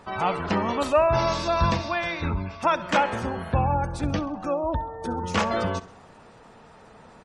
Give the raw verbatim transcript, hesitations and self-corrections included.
I've come a long, long way. I got so far to go. Don't try to